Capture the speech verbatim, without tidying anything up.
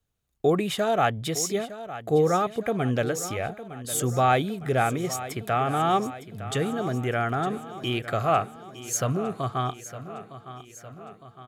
ओडिशाराज्यस्य कोरापुटमण्डलस्य सुबाईग्रामे स्थितानां जैनमन्दिराणाम् एकः समूहः।